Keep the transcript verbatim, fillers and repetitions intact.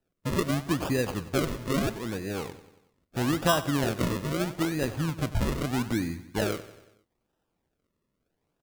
You think she has the best breath in the air. So you're talking about the main thing that he could possibly be, right?